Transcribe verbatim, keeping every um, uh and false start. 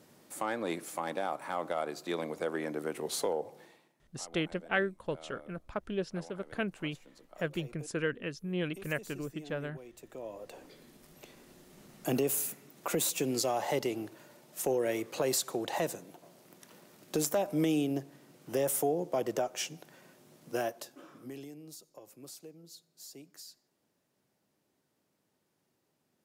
finally find out how God is dealing with every individual soul. The state of agriculture and the populousness of a country have been considered as nearly connected with each other. And if Christians are heading for a place called heaven, does that mean, therefore, by deduction, that millions of Muslims, Sikhs,